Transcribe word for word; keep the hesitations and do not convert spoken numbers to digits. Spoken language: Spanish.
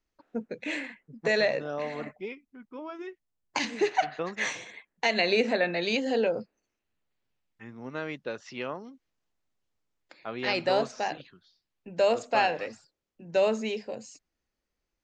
Te la- No, ¿por qué? ¿Cómo así? Entonces, Analízalo, analízalo. en una habitación Hay habían dos dos pa- hijos, dos dos padres. padres, dos hijos.